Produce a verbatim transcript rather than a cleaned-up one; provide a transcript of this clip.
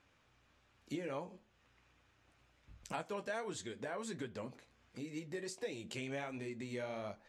You know, I thought that was good. That was a good dunk. He, he did his thing. He came out in the, the uh,